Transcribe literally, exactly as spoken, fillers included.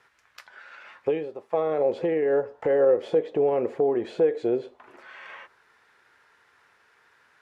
These are the finals here, pair of sixty-one to forty-sixes.